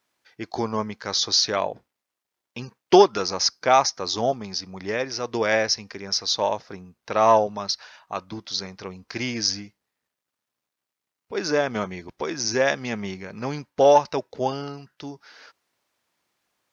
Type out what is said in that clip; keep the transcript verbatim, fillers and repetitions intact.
econômica social. Em todas as castas, homens e mulheres adoecem, crianças sofrem traumas, adultos entram em crise. Pois é, meu amigo, pois é, minha amiga, não importa o quanto